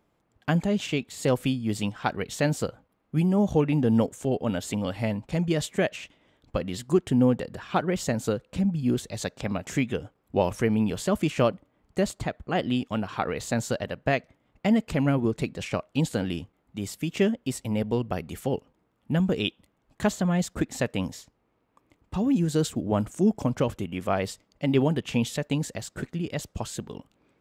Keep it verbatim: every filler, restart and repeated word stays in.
Anti-shake selfie using heart rate sensor. We know holding the Note four on a single hand can be a stretch, but it is good to know that the heart rate sensor can be used as a camera trigger. While framing your selfie shot, just tap lightly on the heart rate sensor at the back and the camera will take the shot instantly. This feature is enabled by default. Number eight. Customize quick settings. Power users who want full control of the device and they want to change settings as quickly as possible.